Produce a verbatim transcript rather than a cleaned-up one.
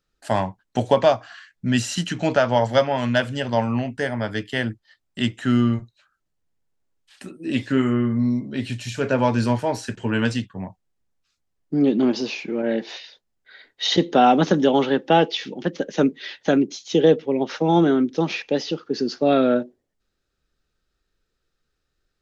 Enfin, pourquoi pas? Mais si tu comptes avoir vraiment un avenir dans le long terme avec elle et que, et que, et que tu souhaites avoir des enfants, c'est problématique pour moi. Non, mais ça, je suis, ouais. Je sais pas, moi ça me dérangerait pas. Tu... En fait, ça, ça me, ça me titillerait pour l'enfant, mais en même temps, je suis pas sûr que ce soit. euh,